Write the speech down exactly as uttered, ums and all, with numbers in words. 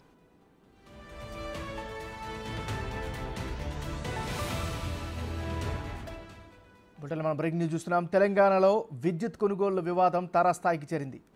బులెటిన్లో మనం breaking news చూస్తున్నాం. తెలంగాణలో విద్యుత్ కొనుగోళ్ల వివాదం తారాస్థాయికి చేరింది.